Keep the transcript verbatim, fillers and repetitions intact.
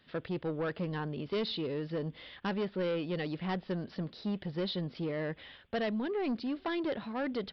for people working on these issues. And obviously, you know, you've had some, some key positions here, but I'm wondering, do you find it hard to